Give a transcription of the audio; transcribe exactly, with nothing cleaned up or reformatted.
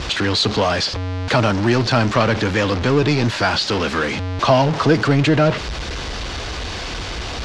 Industrial supplies. Count on real-time product availability and fast delivery. Call click Grainger dot com.